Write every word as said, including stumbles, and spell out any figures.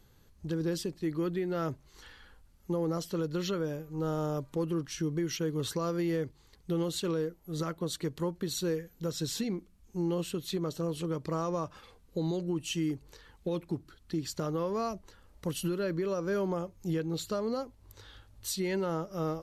devedesetih godina novonastale države na području bivše Jugoslavije donosile zakonske propise da se svim nosiocima stanarskog prava omogući otkup tih stanova. Procedura je bila veoma jednostavna. Cijena